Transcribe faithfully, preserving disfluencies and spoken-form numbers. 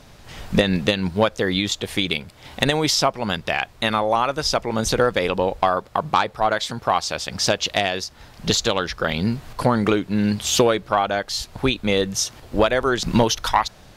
than, than what they're used to feeding. And then we supplement that. And a lot of the supplements that are available are, are byproducts from processing, such as distiller's grain, corn gluten, soy products, wheat midds, whatever is most cost